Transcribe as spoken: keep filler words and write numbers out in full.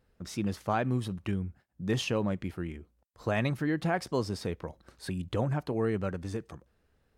I've seen his five moves of doom. This show might be for you. Planning for your tax bills this April, so you don't have to worry about a visit from